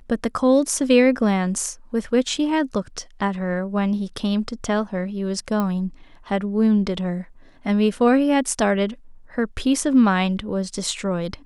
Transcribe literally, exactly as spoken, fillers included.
But the cold, severe glance with which he had looked at her when he came to tell her he was going had wounded her, and before he had started, her peace of mind was destroyed.